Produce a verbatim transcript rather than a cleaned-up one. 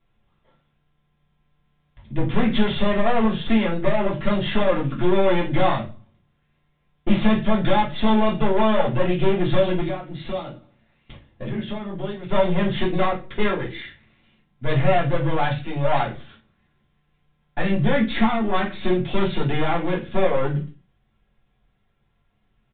The preacher said, all have sinned, all have come short of the glory of God. He said, for God so loved the world that he gave his only begotten Son, that whosoever believeth on him should not perish, but have everlasting life. And in very childlike simplicity, I went forward